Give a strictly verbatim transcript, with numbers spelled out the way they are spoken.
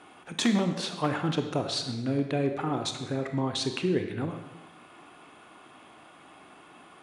For two months I hunted thus, and no day passed without my securing another.